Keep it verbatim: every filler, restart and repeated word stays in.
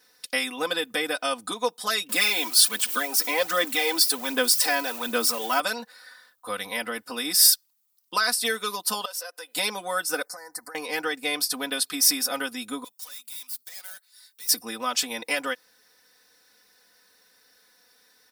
A limited beta of Google Play Games, which brings Android games to Windows ten and Windows eleven. Quoting Android Police, last year Google told us at the Game Awards that it planned to bring Android games to Windows P Cs under the Google Play Games banner, basically launching an Android